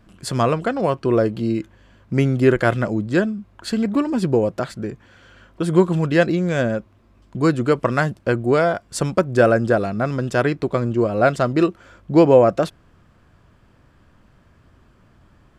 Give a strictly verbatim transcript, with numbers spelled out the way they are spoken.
semalam kan waktu lagi minggir karena hujan, seinget gue lu masih bawa tas deh. Terus gue kemudian inget, gue juga pernah, eh, gue sempet jalan-jalanan mencari tukang jualan sambil gue bawa tas.